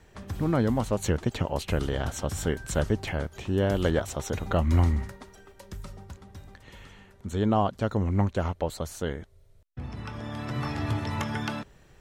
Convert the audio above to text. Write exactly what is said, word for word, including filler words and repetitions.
นู้นเรายังมองสอดเสือที่เชียวออสเตรเลียสอดเสือใจที่เชียวที่ระยะสอดเสือทุกกำลังจีนอเจ้ากำลังน้องจะหาปอสอดเสือ